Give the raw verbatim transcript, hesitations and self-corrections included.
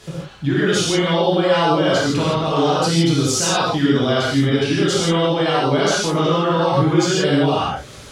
You're going to swing all the way out west. We've talked about a lot of teams in the South here in the last few minutes. You're going to swing all the way out west for another underdog. Who is it and why?